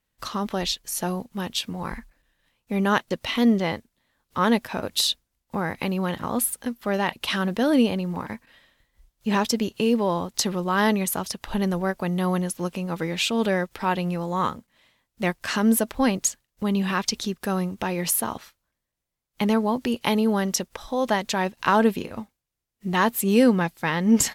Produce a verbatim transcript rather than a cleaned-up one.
accomplish so much more. You're not dependent on a coach or anyone else for that accountability anymore. You have to be able to rely on yourself to put in the work when no one is looking over your shoulder, prodding you along. There comes a point when you have to keep going by yourself. And there won't be anyone to pull that drive out of you. That's you, my friend.